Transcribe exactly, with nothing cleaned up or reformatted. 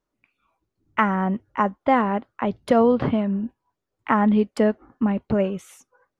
And at that I told him, and he took my place.